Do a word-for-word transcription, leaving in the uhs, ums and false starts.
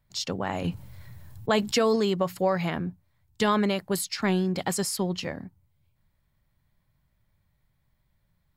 away. Like Jolie before him, Dominic was trained as a soldier.